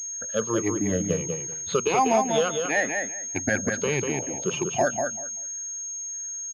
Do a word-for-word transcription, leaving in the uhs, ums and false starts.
every every game. So download the app today. It better stay an official partner.